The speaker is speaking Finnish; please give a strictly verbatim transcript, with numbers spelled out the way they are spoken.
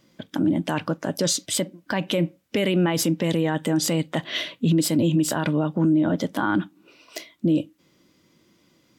Kunnioittaminen tarkoittaa, että jos se kaikkein perimmäisin periaate on se, että ihmisen ihmisarvoa kunnioitetaan, niin